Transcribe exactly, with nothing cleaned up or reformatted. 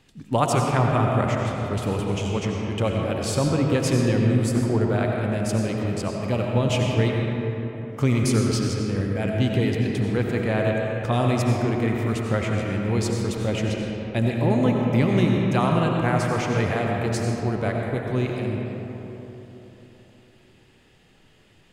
Lots of compound pressures, first of all, which is what you're, you're talking about. Is somebody gets in there, moves the quarterback, and then somebody cleans up. They got a bunch of great cleaning services in there. Madubuike has been terrific at it. Clowney's been good at getting first pressures. They annoy some first pressures. And the only the only dominant pass rusher they have who gets to the quarterback quickly and